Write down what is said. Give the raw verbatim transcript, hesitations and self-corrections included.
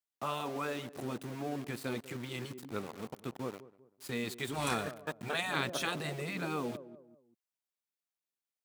Ah ouais, il prouve à tout le monde que c'est un Q B élite. Non, non, n'importe quoi, là. C'est, excuse-moi, mais un Tchad est né, là, au